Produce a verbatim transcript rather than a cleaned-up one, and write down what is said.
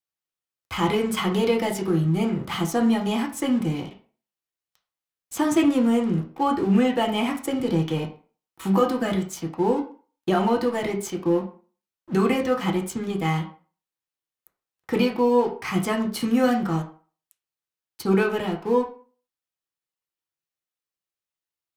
다른 장애를 가지고 있는 다섯 명의 학생들. 선생님은 꽃 우물반의 학생들에게 국어도 가르치고 영어도 가르치고 노래도 가르칩니다. 그리고 가장 중요한 것, 졸업을 하고